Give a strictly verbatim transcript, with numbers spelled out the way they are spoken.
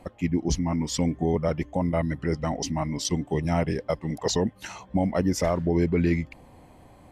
ak kii di Ousmane Sonko daal di condamné président Ousmane Sonko ñaari atum kaso moom Adji Sarr boobee ba léegi